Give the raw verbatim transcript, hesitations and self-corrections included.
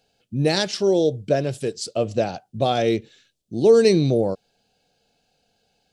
natural benefits of that by learning more.